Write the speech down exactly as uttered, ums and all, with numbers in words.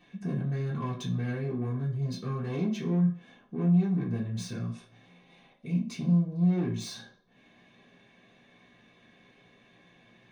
that a man ought to marry a woman his own age or one younger than himself. Eighteen years.